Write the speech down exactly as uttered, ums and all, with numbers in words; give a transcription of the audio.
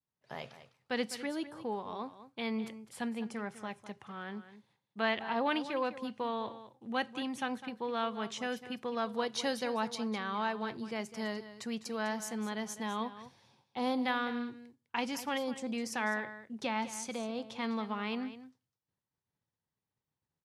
like, but it's really cool and something to reflect upon. But I want to hear what people, what theme songs people love, what shows people love, what shows they're watching now. I want you guys to tweet to us and let us know. And um, I just want to introduce our guest today, Ken Levine.